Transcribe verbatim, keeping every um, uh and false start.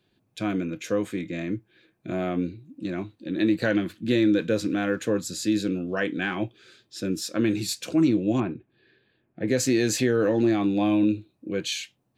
time in the trophy game, um, you know, in any kind of game that doesn't matter towards the season right now, since, I mean, he's twenty-one. I guess he is here only on loan, which